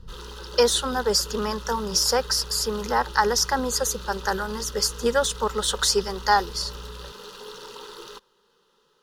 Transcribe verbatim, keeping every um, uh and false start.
Es una vestimenta unisex similar a las camisas y pantalones vestidos por los occidentales.